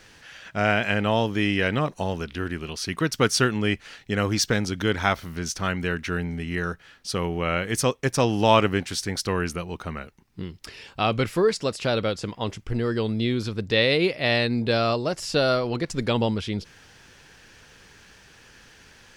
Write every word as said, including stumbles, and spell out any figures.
Uh, and all the, uh, not all the dirty little secrets, but certainly, you know, he spends a good half of his time there during the year. So uh, it's a it's a lot of interesting stories that will come out. Hmm. Uh, but first, let's chat about some entrepreneurial news of the day, and uh, let's uh, we'll get to the gumball machines.